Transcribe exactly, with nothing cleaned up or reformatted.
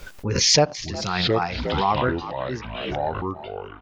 with sets designed by Robert